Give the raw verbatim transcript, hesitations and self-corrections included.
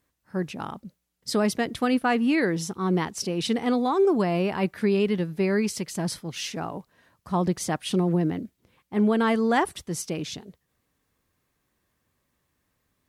her job. So I spent twenty-five years on that station, and along the way, I created a very successful show called Exceptional Women. And when I left the station,